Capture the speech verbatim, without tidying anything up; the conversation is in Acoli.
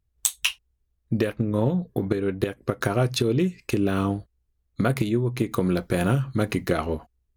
Dek ngo obedo dek pa kaka acholi ki lao ma kiyubo ki i kom lapena ma kigako.